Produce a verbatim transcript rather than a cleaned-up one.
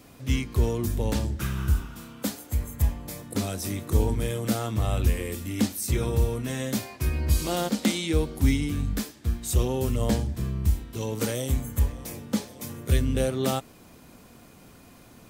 di colpo, quasi come una maledizione, ma io qui sono, dovrei prenderla.